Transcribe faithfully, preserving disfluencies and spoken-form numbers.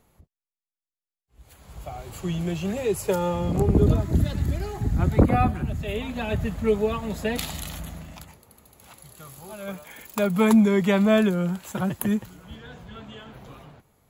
Enfin, il faut imaginer, c'est un monde de bac. Impeccable. Ça y est, il a arrêté de pleuvoir, on sèche. La bonne gamelle euh, s'est ratée.